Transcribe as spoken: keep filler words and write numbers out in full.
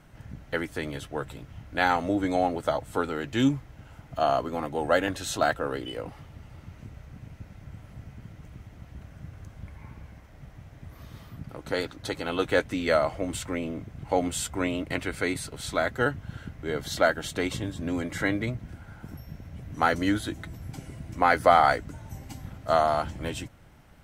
everything is working. Now, moving on without further ado, uh, we're going to go right into Slacker Radio. Okay, taking a look at the uh, home screen home screen interface of Slacker. We have Slacker stations, new and trending, my music, my vibe, uh, and as you